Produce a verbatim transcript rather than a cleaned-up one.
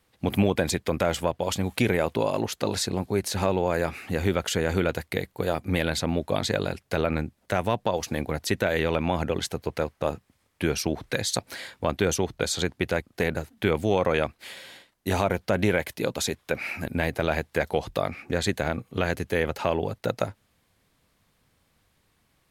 Mutta muuten sitten on täysvapaus niin kuin kirjautua alustalle silloin, kun itse haluaa ja, ja hyväksyä ja hylätä keikkoja mielensä mukaan siellä. Eli tällainen tämä vapaus, niin kuin, että sitä ei ole mahdollista toteuttaa työsuhteessa, vaan työsuhteessa sitten pitää tehdä työvuoroja ja harjoittaa direktiota sitten näitä lähettejä kohtaan. Ja sitähän lähetit eivät halua tätä.